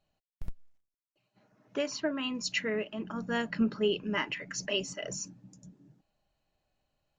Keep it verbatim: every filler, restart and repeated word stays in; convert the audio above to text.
This remains true in other complete metric spaces.